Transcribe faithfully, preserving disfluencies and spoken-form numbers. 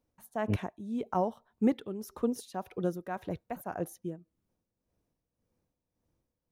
dass da K I auch mit uns Kunst schafft oder sogar vielleicht besser als wir.